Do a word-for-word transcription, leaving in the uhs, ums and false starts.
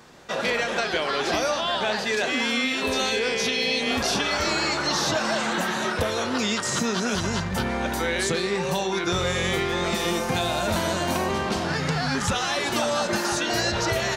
月亮代表我的心，没关系的。等一次，最后的。